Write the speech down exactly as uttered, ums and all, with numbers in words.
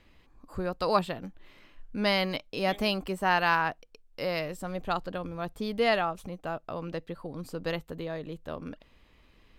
sju, åtta år sedan. Men jag mm. tänker så här, eh, som vi pratade om i våra tidigare avsnitt om depression, så berättade jag ju lite om